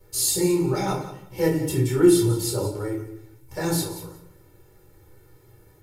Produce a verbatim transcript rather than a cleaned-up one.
same route, headed to Jerusalem to celebrate Passover.